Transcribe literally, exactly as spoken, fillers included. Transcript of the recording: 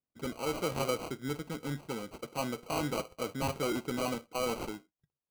can also have a significant influence upon the conduct of macroeconomic policies.